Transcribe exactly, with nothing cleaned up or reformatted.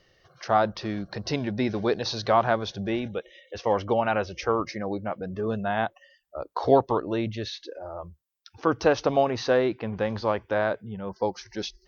tried to continue to be the witnesses God have us to be, but as far as going out as a church, you know, we've not been doing that uh, corporately, just um, for testimony's sake and things like that. You know, folks are just